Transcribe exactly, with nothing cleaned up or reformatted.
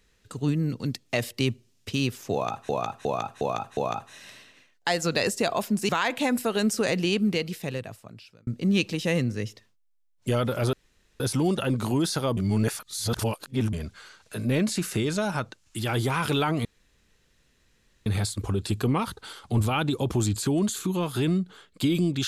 Grünen und F D P vor. vor, vor, vor, vor. Also da ist ja offensichtlich Wahlkämpferin zu erleben, der die Fälle davon schwimmen, in jeglicher Hinsicht. Ja, also es lohnt ein größerer Vorgehen. Nancy Faeser hat ja jahrelang in Hessen Politik gemacht und war die Oppositionsführerin gegen die